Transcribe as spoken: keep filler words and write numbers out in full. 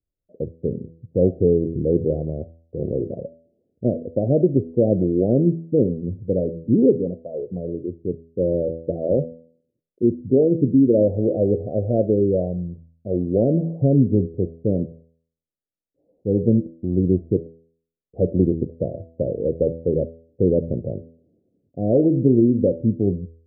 of things. It's okay, no drama, don't worry about it. All right, if I had to describe one thing that I do identify with my leadership uh, style, it's going to be that I, I would I have a um, a one hundred percent servant leadership type leadership style. Sorry, I'd say that say that sometimes. I always believe that people